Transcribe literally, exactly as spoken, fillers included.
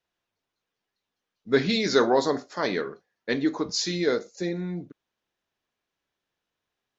The heather was on fire, and you could see a thin